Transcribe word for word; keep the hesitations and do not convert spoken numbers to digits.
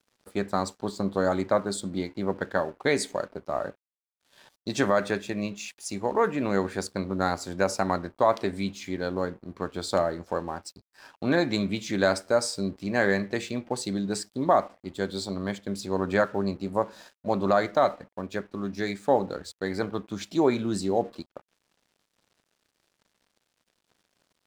fie transpus într-o realitate subiectivă pe care o crezi foarte tare. E ceva ceea ce nici psihologii nu reușesc întotdeauna să-și dea seama de toate viciile lor în procesarea informației. Unele din viciile astea sunt inerente și imposibil de schimbat. E ceea ce se numește în psihologia cognitivă modularitate, conceptul lui Jerry Fodor. Spre exemplu, tu știi o iluzie optică.